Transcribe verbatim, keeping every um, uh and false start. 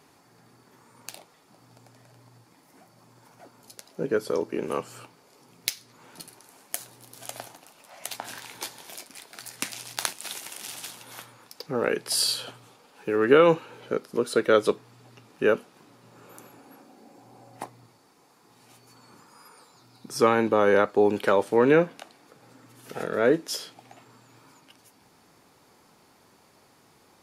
I guess that'll be enough. Alright, here we go. That looks like it has a, yep. Designed by Apple in California. Alright.